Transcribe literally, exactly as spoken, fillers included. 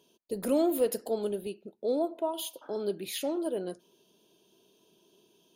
De grûn wurdt de kommende wiken oanpast oan de bysûndere natuergebieten.